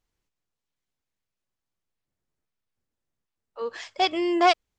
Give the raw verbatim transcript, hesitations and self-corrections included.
Ừ, thế thế